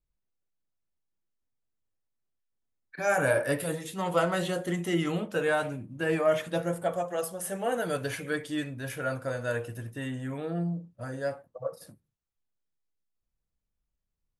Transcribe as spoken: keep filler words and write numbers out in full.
Cara, é que a gente não vai mais dia trinta e um, tá ligado? Daí eu acho que dá pra ficar pra próxima semana, meu. Deixa eu ver aqui, deixa eu olhar no calendário aqui, trinta e um, aí a próxima.